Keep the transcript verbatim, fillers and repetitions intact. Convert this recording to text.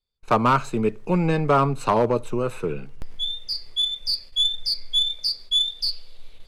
vermag sie mit unnennbarem Zauber zu erfüllen.